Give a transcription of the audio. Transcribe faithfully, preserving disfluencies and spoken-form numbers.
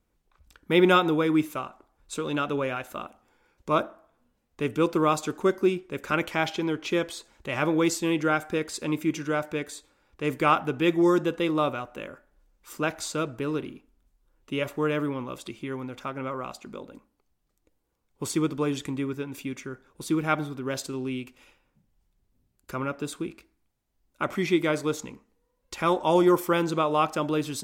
Maybe not in the way we thought. Certainly not the way I thought. But they've built the roster quickly. They've kind of cashed in their chips. They haven't wasted any draft picks, any future draft picks. They've got the big word that they love out there, flexibility. The F word everyone loves to hear when they're talking about roster building. We'll see what the Blazers can do with it in the future. We'll see what happens with the rest of the league coming up this week. I appreciate you guys listening. Tell all your friends about Locked On Blazers